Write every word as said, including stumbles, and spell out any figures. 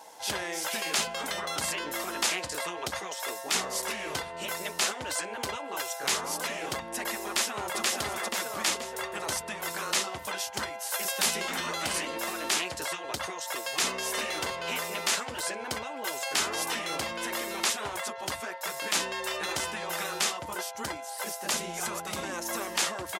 chain. Still, I'm representing for the gangsters all across the world. Still, hitting them corners and them lolos, girl. Still, taking my time to time to the beat. And I still got love for the streets. It's the D R representing for the gangsters all across the world. Still, hitting them corners and them lolos, girl. Still, taking my time to perfect the beat. And I still got love for the streets. It's the D R. Since the last time you heard from